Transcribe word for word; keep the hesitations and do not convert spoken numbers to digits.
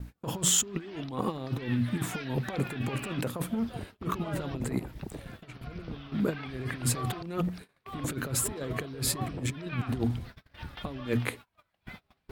iħossu li huma għadhom jiffurmaw parti importanti ħafna mill-komunità Maltija. Hemm li kien sejtuna jien fil-każ tiegħi kelli ssib niġi nibdu hawnhekk